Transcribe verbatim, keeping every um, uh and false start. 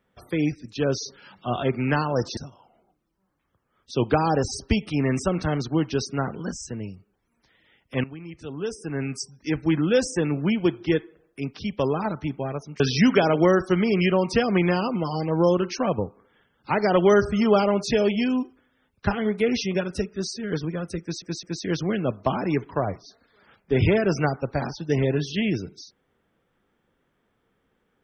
Faith just uh, acknowledges so. So God is speaking, and sometimes we're just not listening. And we need to listen. And if we listen, we would get and keep a lot of people out of some trouble. Because you got a word for me, and you don't tell me now, I'm on the road of trouble. I got a word for you, I don't tell you. Congregation, you got to take this serious. We got to take this, this, this serious. We're in the body of Christ. The head is not the pastor. The head is Jesus.